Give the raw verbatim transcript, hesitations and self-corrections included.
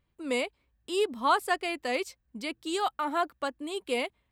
मे ई भऽ सकैत अछि जे कियो अहाँक पत्नीकेँ